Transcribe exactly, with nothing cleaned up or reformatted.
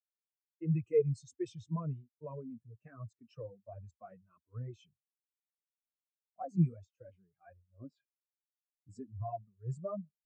indicating suspicious money flowing into accounts controlled by this Biden operation. Why is the U S Treasury hiding those? Does it involve Burisma?